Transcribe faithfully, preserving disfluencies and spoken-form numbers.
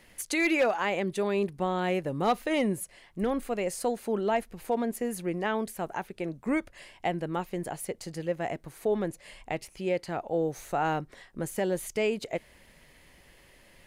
Studio, I am joined by the Muffins, known for their soulful live performances, renowned South African group, and the Muffins are set to deliver a performance at Theatre of uh, Marcellus Stage at